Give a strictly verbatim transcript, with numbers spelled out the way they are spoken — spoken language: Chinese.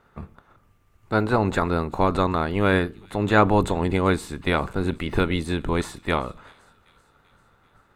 但这种讲的很夸张啦，因为钟家波总一天会死掉，但是比特币是不会死掉的。